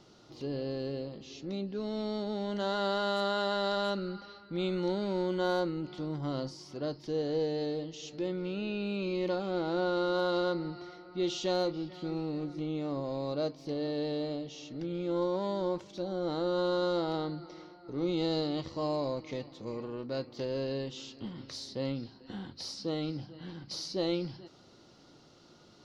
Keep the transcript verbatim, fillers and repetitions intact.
میدونم میمونم تو حسرتش بمیرم، یه شب تو زیارتش میافتم، روی خاک تربتش حسین حسین حسین